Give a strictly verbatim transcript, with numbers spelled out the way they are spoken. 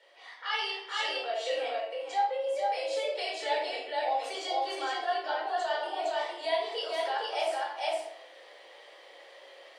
आइए शुरू करते हैं। जब भी किसी पेशेंट के ब्लड में ब्लड ऑक्सीजन की मात्रा कम हो जाती है यानी कि उसका